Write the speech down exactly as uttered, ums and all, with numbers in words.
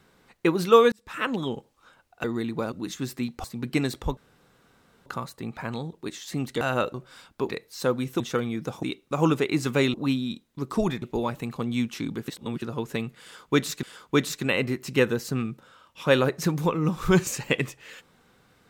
It was Laura's panel uh, really well, which was the beginners podcasting panel, which seemed to go uh, but so we thought showing you the whole the whole of it is available. We recorded it, I think, on YouTube. If it's not the whole thing, we're just we're just going to edit together some highlights of what Laura said.